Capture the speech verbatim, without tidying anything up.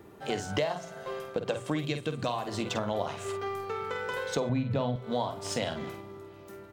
is death, but the free gift of God is eternal life. So we don't want sin.